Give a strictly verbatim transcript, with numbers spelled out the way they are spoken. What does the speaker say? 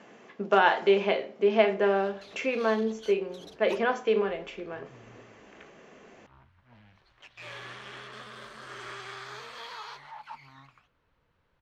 but they had they have the three months thing, like you cannot stay more than three months.